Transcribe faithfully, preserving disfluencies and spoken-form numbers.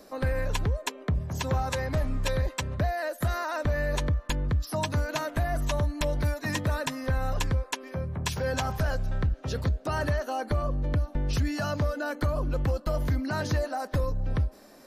Suavemente, bésame. J'sors de la descente, moteur italien. J'fais la fête, j'écoute pas les ragots. J'suis à Monaco, le poteau fume la gelato.